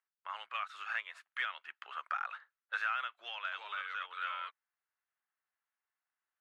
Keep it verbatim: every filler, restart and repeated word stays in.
Mä haluan pelastaa sun hengen, sit piano tippuu sen päälle. Ja se aina kuolee. Kuolee joka, joo.